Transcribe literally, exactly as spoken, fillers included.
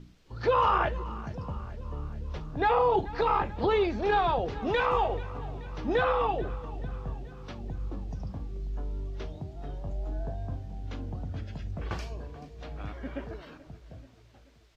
God! No! God, please, no! No! No!